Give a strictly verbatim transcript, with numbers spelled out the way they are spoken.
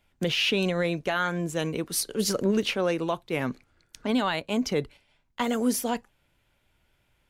machinery, guns, and it was, it was literally lockdown. Anyway, I entered, and it was like